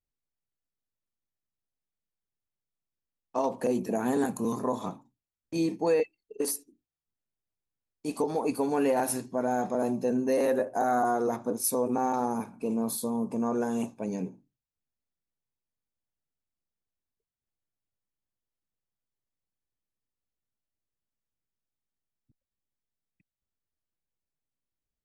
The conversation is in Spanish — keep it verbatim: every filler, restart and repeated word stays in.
Ok, trabaja en la Cruz Roja. Y pues, ¿y cómo, y cómo le haces para, para entender a las personas que no son, que no hablan español?